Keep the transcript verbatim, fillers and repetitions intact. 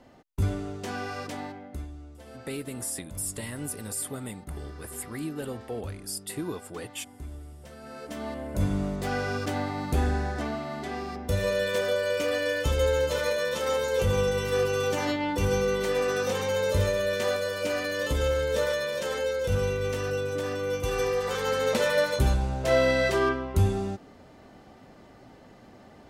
Bathing suit stands in a swimming pool with three little boys, two of which